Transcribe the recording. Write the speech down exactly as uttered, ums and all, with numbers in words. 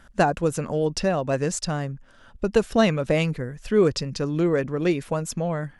That was an old tale by this time, but the flame of anger threw it into lurid relief once more.